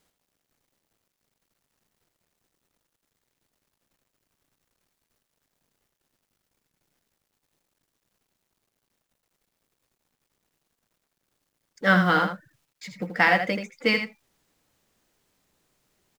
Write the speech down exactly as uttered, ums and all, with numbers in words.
Aham. Tipo, o cara tem que ter